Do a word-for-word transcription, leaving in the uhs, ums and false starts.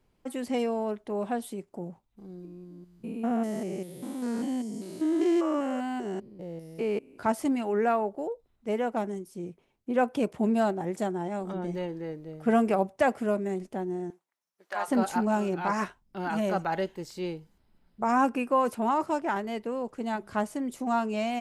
해주세요도 할 수 있고. 음, 가슴이 올라오고 내려가는지 이렇게 보면 알잖아요. 아, 근데 네네네. 그런 게 없다 그러면 일단은 일단 가슴 아까, 아, 중앙에 아, 막, 아, 아까 예, 말했듯이, 막 이거 정확하게 안 해도 그냥 가슴 중앙에